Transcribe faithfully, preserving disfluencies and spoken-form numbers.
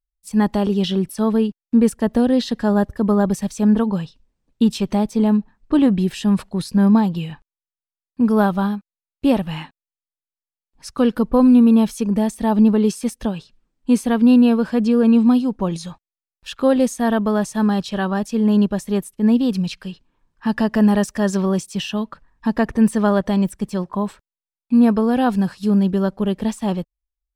Натальи Жильцовой, без которой шоколадка была бы совсем другой, и читателям, полюбившим вкусную магию. Глава первая. Сколько помню, меня всегда сравнивали с сестрой, и сравнение выходило не в мою пользу. В школе Сара была самой очаровательной и непосредственной ведьмочкой, а как она рассказывала стишок, а как танцевала танец котелков, не было равных юной белокурой красавице.